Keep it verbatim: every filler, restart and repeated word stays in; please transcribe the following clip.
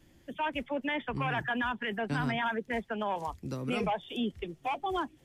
svaki put nešto koraka naprijed da znamo javiti nešto novo. Dobro. Nije baš istim stopama.